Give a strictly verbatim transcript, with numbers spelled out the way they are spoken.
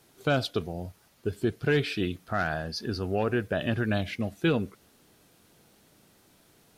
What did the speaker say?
festival, the Fipresci Prize is awarded by international film critics.